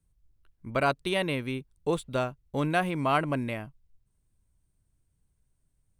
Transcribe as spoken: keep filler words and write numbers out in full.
ਬਰਾਤੀਆਂ ਨੇ ਵੀ ਉਸ ਦਾ ਓਨਾ ਹੀ ਮਾਣ ਮੰਨਿਆ.